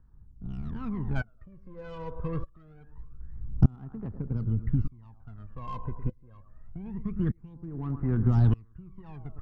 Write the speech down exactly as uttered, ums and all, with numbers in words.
Now he's got P C L, PostScript. Uh, I think I set that up as a P C L printer, so I'll pick P C L. You need to pick the appropriate one for your driver. P C L is the